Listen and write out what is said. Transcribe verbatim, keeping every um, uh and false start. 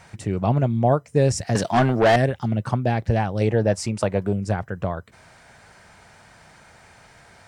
YouTube. I'm going to mark this as unread. I'm going to come back to that later. That seems like a Goons After Dark.